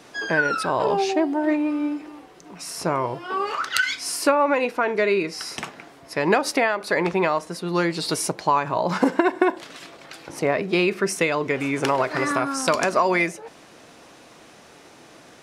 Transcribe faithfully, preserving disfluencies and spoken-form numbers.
And it's all shimmery. So, so many fun goodies. So no stamps or anything else. This was literally just a supply haul. So yeah, yay for sale goodies and all that kind of stuff. So as always,